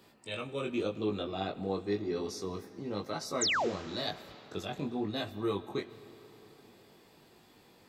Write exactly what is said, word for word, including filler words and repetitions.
And I'm going to be uploading a lot more videos, so if, you know, if I start going left, because I can go left real quick.